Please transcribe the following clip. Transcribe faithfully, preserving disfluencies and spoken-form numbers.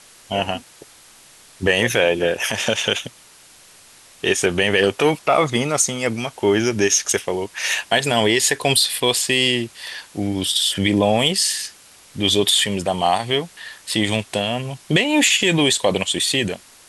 Aham. Bem velho, é. Esse é bem velho. Eu tô tá vindo assim alguma coisa desse que você falou. Mas não, esse é como se fosse os vilões dos outros filmes da Marvel se juntando. Bem o estilo Esquadrão Suicida.